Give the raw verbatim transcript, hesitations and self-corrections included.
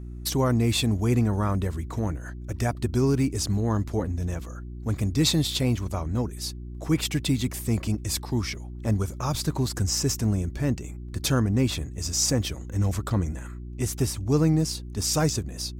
To our nation waiting around every corner, adaptability is more important than ever. When conditions change without notice, quick strategic thinking is crucial, and with obstacles consistently impending, determination is essential in overcoming them. It's this willingness, decisiveness,